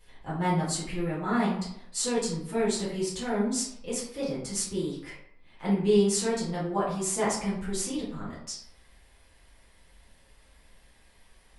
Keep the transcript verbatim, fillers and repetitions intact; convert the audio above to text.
A man of superior mind, certain first of his terms, is fitted to speak, and being certain of what he says can proceed upon it.